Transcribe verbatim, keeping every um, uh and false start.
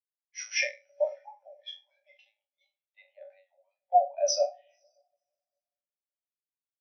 social og økonomisk udvikling i den her periode, hvor altså